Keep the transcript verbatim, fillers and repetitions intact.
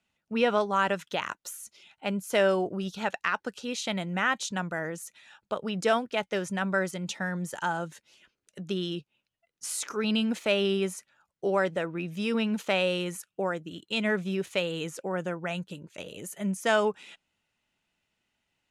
we have a lot of gaps. And so we have application and match numbers, but we don't get those numbers in terms of the screening phase or the reviewing phase or the interview phase or the ranking phase. And so